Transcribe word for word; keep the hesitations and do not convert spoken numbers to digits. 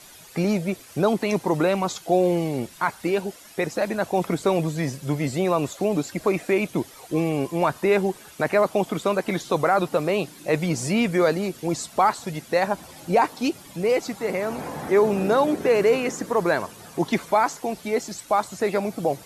Clive, não tenho problemas com aterro. Percebe na construção do, do vizinho lá nos fundos que foi feito um, um aterro. Naquela construção daquele sobrado também é visível ali um espaço de terra. E aqui, nesse terreno, eu não terei esse problema, o que faz com que esse espaço seja muito bom.